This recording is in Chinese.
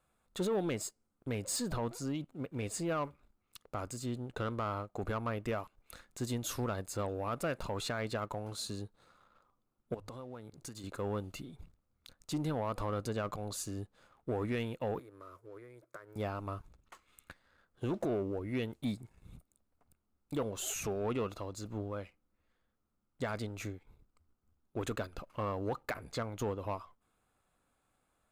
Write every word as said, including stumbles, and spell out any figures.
就是我每次每次投资每每次要把资金可能把股票卖掉，资金出来之后，我要再投下一家公司，我都会问自己一个问题：今天我要投的这家公司，我愿意 all in 吗？我愿意单押吗？如果我愿意用我所有的投资部位压进去，我就敢投。呃，我敢这样做的话，